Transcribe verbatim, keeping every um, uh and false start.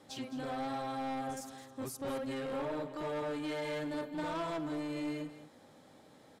Вчить нас, Господнє око є над нами.